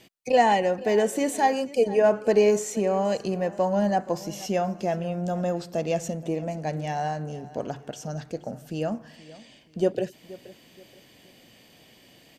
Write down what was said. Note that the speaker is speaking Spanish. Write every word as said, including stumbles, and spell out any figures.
Claro, pero si es alguien que yo aprecio y me pongo en la posición que a mí no me gustaría sentirme engañada ni por las personas que confío, yo prefiero